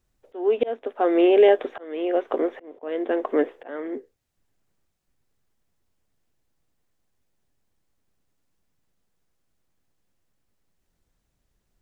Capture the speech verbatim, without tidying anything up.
tuyas, tu familia, tus amigos, cómo se encuentran, cómo están.